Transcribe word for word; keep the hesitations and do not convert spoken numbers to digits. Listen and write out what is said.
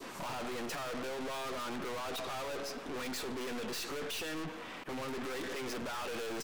I'll have the entire build log on Garage Pilot. Links will be in the description. And one of the great things about it is